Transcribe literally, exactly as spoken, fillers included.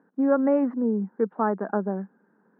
"You amaze me," replied the other.